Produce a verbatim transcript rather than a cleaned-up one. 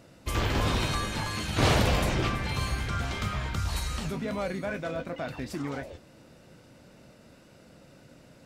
Dobbiamo arrivare dall'altra parte, signore.